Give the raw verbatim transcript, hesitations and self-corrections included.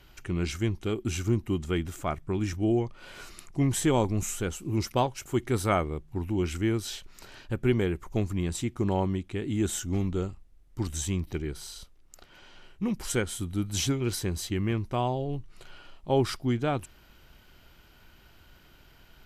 que na juventude veio de Faro para Lisboa, conheceu algum sucesso nos palcos, foi casada por duas vezes, a primeira por conveniência económica e a segunda por desinteresse. Num processo de degenerescência mental, aos cuidados